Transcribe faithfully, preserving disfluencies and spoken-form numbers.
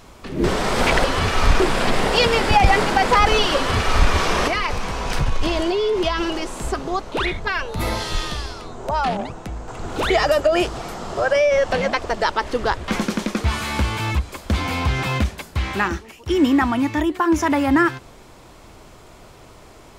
Ini dia yang kita cari. Lihat, ini yang disebut tripang. Wow, dia agak geli. Ore, ternyata kita dapat juga. Nah, ini namanya taripang, Sadayana.